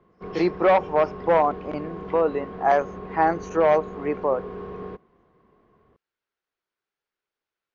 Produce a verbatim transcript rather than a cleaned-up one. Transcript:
Reprov was born in Berlin as Hans Rolf Rippert.